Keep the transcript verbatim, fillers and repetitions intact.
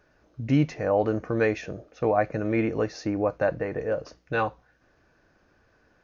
detailed information so I can immediately see what that data is. Now,